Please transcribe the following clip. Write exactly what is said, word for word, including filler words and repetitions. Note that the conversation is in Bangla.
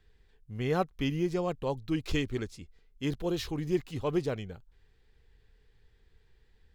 মেয়াদ পেরিয়ে যাওয়া টক দই খেয়ে ফেলেছি, এরপরে শরীরের কি হবে জানি না।